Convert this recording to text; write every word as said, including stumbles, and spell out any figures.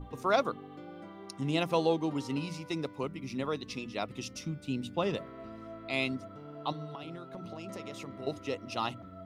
forever. And the N F L logo was an easy thing to put because you never had to change it out because two teams play there. And a minor complaint, I guess, from both Jet and Giant